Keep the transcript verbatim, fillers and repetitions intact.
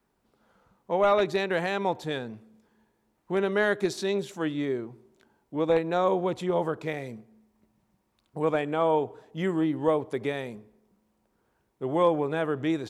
Oh, Alexander Hamilton, when America sings for you, will they know what you overcame? Will they know you rewrote the game? The world will never be the